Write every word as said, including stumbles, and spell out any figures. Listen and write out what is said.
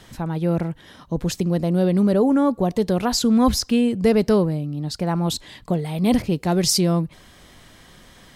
Fa mayor, opus cincuenta y nueve, número uno, Cuarteto Rasumowski de Beethoven. Y nos quedamos con la enérgica versión